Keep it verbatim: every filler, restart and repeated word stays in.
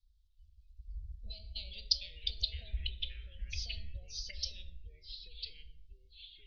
When I returned to the country, the sun was setting.